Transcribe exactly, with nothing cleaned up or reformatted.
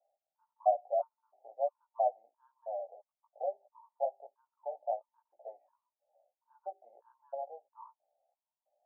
podcast presented by the Enchanted, place focused full-time education. Could be Enchanted.